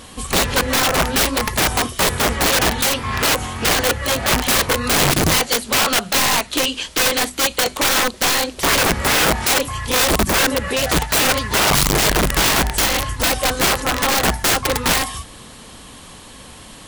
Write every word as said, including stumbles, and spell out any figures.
Speaking out on human stuff, I'm fucking with a link, bitch. Now they think I'm having money, I just wanna buy a key. Then I stick that crown thing to your brown face. Yeah, it's time to bitch, out of your shit. Like I lost my motherfucking mind.